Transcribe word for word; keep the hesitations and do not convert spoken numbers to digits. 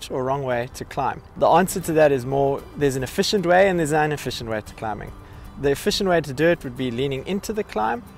or wrong way to climb? The answer to that is more, there's an efficient way and there's an inefficient way to climbing. The efficient way to do it would be leaning into the climb